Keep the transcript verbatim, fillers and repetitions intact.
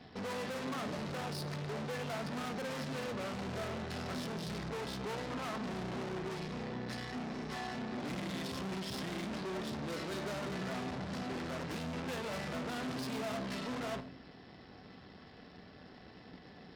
Todo mantas donde las madres levantan a sus hijos con amor y sus hijos le regalan el jardín de la fragancia una